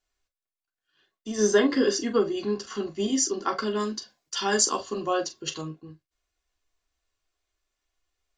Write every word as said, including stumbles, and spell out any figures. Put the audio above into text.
Diese Senke ist überwiegend von Wies- und Ackerland, teils auch von Wald bestanden.